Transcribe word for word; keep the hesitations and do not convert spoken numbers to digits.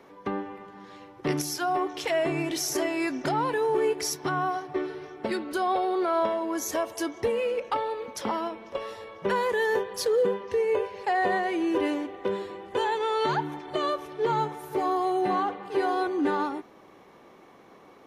It's okay to say you got a weak spot. You don't always have to be on top. Better to be hated than love, love, love for what you're not.